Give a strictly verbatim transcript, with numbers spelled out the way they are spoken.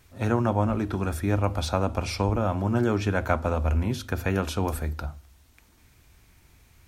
Era una bona litografia repassada per sobre amb una lleugera capa de vernís que feia el seu efecte.